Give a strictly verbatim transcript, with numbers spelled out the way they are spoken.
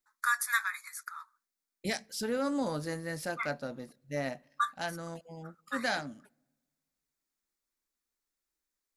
カーつながりですか？いや、それはもう全然サッカーとは別で、あの、普段、